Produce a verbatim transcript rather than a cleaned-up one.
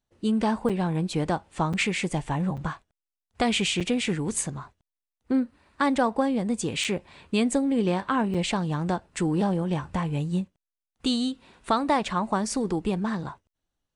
应该会让人觉得房市是在繁荣吧。但是实真是如此吗？嗯，按照官员的解释，年增率连二月上扬的主要有两大原因。第一，房贷偿还速度变慢了。